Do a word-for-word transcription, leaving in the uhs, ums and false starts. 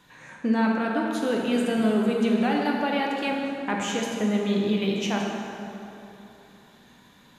на продукцию, изданную в индивидуальном порядке общественными или частными